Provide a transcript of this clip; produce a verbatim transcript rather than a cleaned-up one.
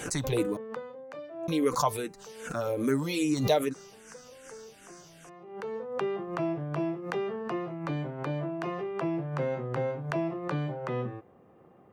He played well. He recovered. Uh, Marie and David.